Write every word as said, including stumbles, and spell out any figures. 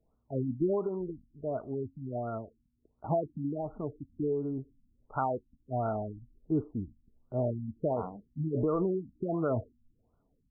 a building that was uh, had some national security type uh, issues. And so wow. the building from the